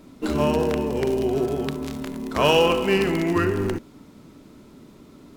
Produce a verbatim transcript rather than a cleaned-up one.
Call, call me away.